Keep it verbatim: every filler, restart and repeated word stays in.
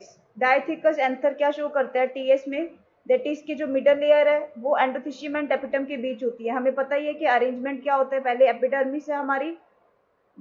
Dithecous anther क्या show करता है टीएस में, दैट इज की जो मिडल लेयर है वो एंडोथीशियम एंड एपिडर्म के बीच होती है। हमें पता ही है कि अरेंजमेंट क्या होता है, पहले एपिडर्मिस है हमारी,